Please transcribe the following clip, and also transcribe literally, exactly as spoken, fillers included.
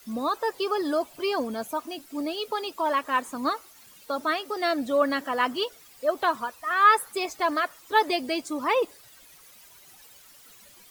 म त केवल लोकप्रिय हुन सक्ने कुनै पनि कलाकारसँग तपाईँको नाम जोड्नका लागि एउटा हतास चेष्टा मात्र देख्दैछु है।